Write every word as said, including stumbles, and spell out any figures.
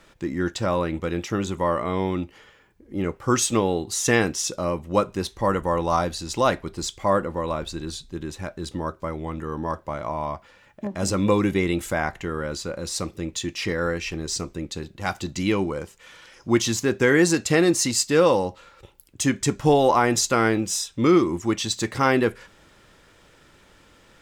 that you're telling, but in terms of our own, you know, personal sense of what this part of our lives is like, what this part of our lives that is that is is marked by wonder or marked by awe, mm-hmm. as a motivating factor, as a, as something to cherish and as something to have to deal with, which is that there is a tendency still to to pull Einstein's move, which is to kind of